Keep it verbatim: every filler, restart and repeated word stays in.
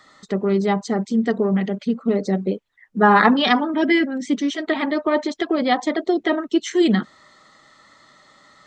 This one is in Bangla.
চেষ্টা করি যে আচ্ছা চিন্তা করো না, এটা ঠিক হয়ে যাবে। বা আমি এমন ভাবে সিচুয়েশনটা হ্যান্ডেল করার চেষ্টা করি যে আচ্ছা এটা তো তেমন কিছুই না।